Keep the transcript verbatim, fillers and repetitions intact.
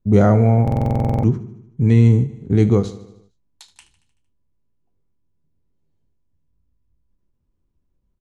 gbé àwọn ìlú ní Lagos.